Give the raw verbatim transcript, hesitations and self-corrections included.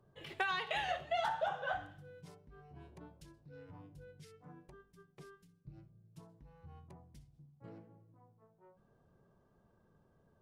God, no!